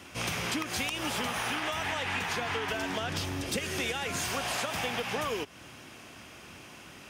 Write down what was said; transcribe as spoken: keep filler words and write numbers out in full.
Two teams who do not like each other that much take the ice with something to prove.